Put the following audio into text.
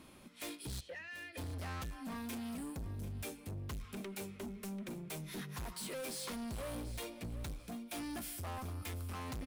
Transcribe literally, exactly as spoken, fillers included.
shining down on you. I trace your name in the fog on